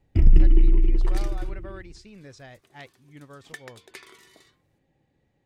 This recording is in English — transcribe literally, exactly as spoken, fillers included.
Is that Beetlejuice? Well, I would have already seen this at, at Universal or